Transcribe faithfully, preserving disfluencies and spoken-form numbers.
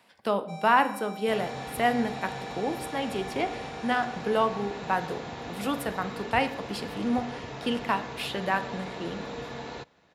to bardzo wiele cennych artykułów znajdziecie na blogu Badoo. Wrzucę Wam tutaj w opisie filmu kilka przydatnych linków.